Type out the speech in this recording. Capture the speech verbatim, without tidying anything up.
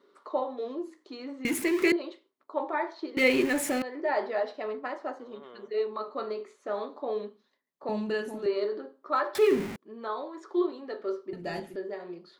comuns que existem que a gente compartilha aí nacionalidade. Eu acho que é muito mais fácil a gente uhum. fazer uma conexão com, com o brasileiro. Do... Claro que não excluindo a possibilidade de fazer amigos